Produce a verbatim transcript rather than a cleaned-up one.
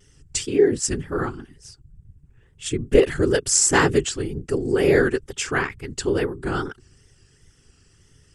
tears in her eyes. She bit her lips savagely and glared at the track until they were gone.